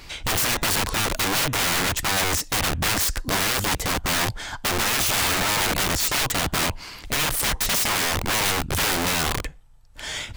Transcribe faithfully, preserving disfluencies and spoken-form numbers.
Examples include a red-bar, which means in a brisk, lively tempo, a martial, meaning in a slow tempo, and a fortissimo, meaning very loud.